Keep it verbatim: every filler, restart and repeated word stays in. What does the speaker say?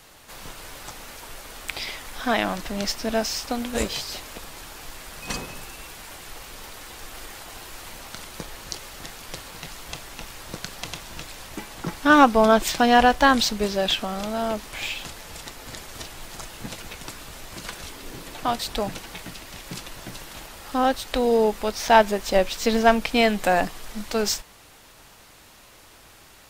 A, ja mam pewnie teraz stąd wyjść. A, bo ona cwaniara tam sobie zeszła. No dobrze. Chodź tu. Chodź tu, podsadzę cię. Przecież zamknięte. No to jest...